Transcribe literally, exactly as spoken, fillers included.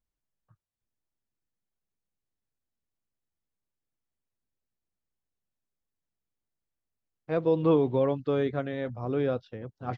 হ্যাঁ বন্ধু, গরম তো এখানে ভালোই আছে।